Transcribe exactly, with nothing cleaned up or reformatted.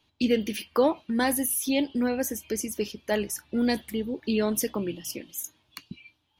Identificó más de cien nuevas especies vegetales, una tribu y once combinaciones.